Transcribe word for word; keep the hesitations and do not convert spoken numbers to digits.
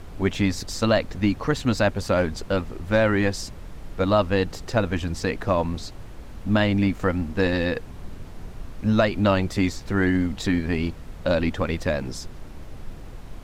which is select the Christmas episodes of various beloved television sitcoms, mainly from the late nineties through to the early twenty tens.